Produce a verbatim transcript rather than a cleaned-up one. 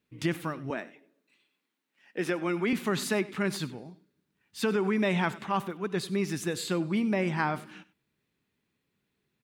different way. Is that when we forsake principle so that we may have profit, what this means is that so we may have